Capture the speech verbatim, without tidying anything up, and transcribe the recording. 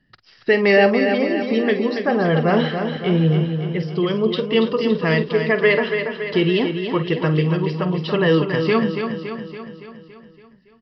Se me da muy bien, sí, me gusta, la verdad. Eh, estuve mucho tiempo sin saber qué carrera quería, porque también me gusta mucho la educación.